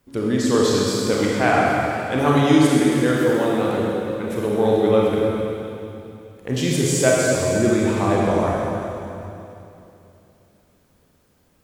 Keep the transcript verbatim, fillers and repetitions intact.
the resources that we have and how we use them to care for one another and for the world we live in. And Jesus sets a really high bar.